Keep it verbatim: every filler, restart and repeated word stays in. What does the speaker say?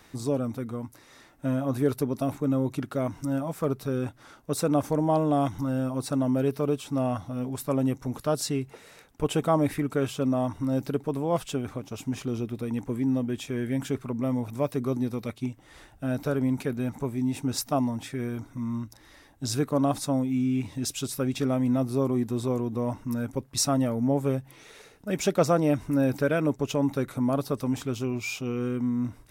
wzorem tego odwiertu, bo tam wpłynęło kilka ofert. Ocena formalna, ocena merytoryczna, ustalenie punktacji. Poczekamy chwilkę jeszcze na tryb odwoławczy, chociaż myślę, że tutaj nie powinno być większych problemów. Dwa tygodnie to taki termin, kiedy powinniśmy stanąć z wykonawcą i z przedstawicielami nadzoru i dozoru do podpisania umowy. No i przekazanie terenu, początek marca, to myślę, że już